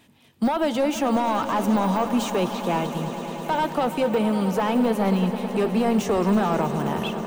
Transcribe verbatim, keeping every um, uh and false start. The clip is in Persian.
ما به جای شما از ماها پیش فکر کردیم. فقط کافیه بهمون زنگ بزنین یا بیاین شوروم آرا هنر.